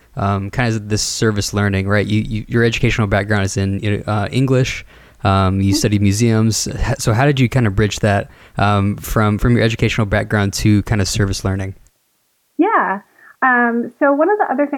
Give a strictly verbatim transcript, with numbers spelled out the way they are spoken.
um, kind of this service learning, right? You, you your educational background is in uh, English. Um, you studied museums. So how did you kind of bridge that um, from from your educational background to kind of service learning? Yeah. Um, so one of the other things